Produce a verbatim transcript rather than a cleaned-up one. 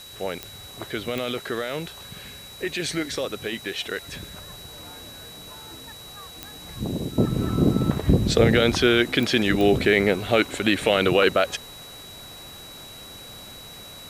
point, because when I look around, it just looks like the Peak District. So I'm going to continue walking and hopefully find a way back to